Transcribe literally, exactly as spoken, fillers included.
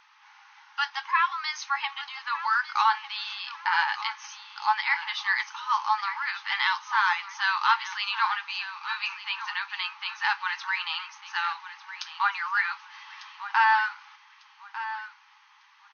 But the problem is for him to do the work on the uh, it's on the air conditioner, it's all on the roof and outside. So obviously you don't want to be moving things and opening things up when it's raining. So on your roof. Um, um,